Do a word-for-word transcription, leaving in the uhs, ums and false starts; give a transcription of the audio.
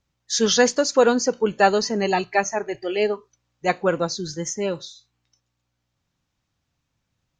Sus restos fueron sepultados en el Alcázar de Toledo, de acuerdo a sus deseos.